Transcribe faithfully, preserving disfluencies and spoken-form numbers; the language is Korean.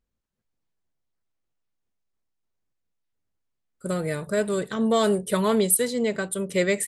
그러게요. 그래도 한번 경험이 있으시니까 좀 계획